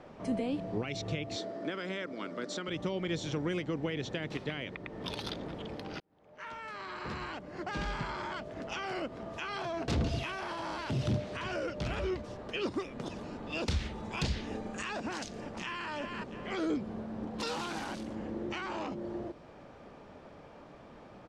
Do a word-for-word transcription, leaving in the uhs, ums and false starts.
Today? Rice cakes? Never had one, but somebody told me this is a really good way to start your diet.